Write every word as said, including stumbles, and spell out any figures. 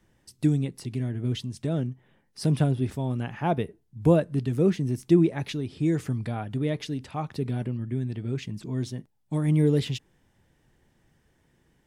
doing it to get our devotions done, sometimes we fall in that habit. But the devotions, it's do we actually hear from God? Do we actually talk to God when we're doing the devotions? Or is it, or in your relationship,